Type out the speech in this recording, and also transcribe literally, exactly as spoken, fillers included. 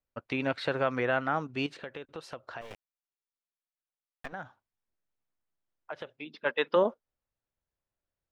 और तीन अक्षर का मेरा नाम, बीच कटे तो सब खाए, है ना। अच्छा, बीच कटे तो